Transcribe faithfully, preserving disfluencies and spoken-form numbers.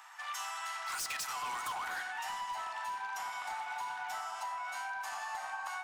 Let's get to the lower corner.